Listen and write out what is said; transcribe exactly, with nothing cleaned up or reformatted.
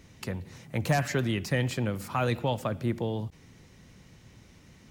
and, and capture the attention of highly qualified people.